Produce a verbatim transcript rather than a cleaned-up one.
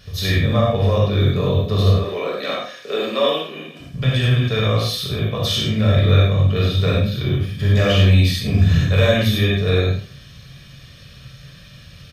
Czy ma powody do, do zadowolenia. No, będziemy teraz patrzyli, na ile pan prezydent w wymiarze miejskim realizuje te